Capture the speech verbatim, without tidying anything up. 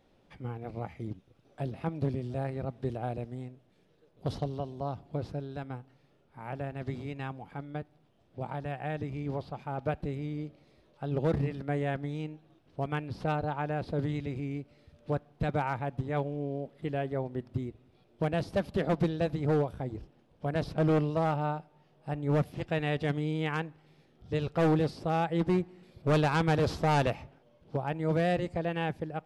الرحمن الرحيم. الحمد لله رب العالمين، وصلى الله وسلم على نبينا محمد وعلى آله وصحابته الغر الميامين ومن سار على سبيله واتبع هديه إلى يوم الدين. ونستفتح بالذي هو خير، ونسأل الله أن يوفقنا جميعا للقول الصائب والعمل الصالح، وأن يبارك لنا في الأقوال